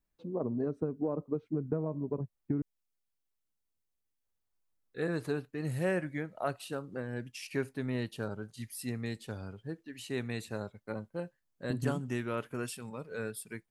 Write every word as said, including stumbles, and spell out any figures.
var mı? Ya sen bu arkadaşımla devamlı olarak Evet, evet, beni her gün akşam e, bir çiğ köfte yemeye çağırır, cips yemeye çağırır. Hep de bir şey yemeye çağırır kanka. E, görüyorsun. Can diye bir arkadaşım var. E, sürekli